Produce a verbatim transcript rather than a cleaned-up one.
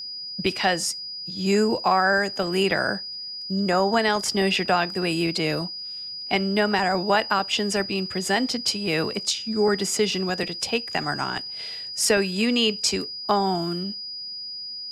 because you are the leader. No one else knows your dog the way you do. And no matter what options are being presented to you, it's your decision whether to take them or not. So you need to own